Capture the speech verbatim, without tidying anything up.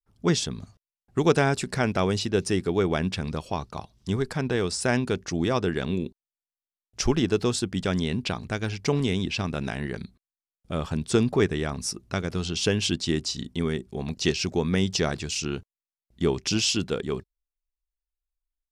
为什么？如果大家去看达文西的这个未完成的画稿，你会看到有三个主要的人物，处理的都是比较年长，大概是中年以上的男人，呃，很尊贵的样子，大概都是绅士阶级，因为我们解释过 Magi 就是有知识的，有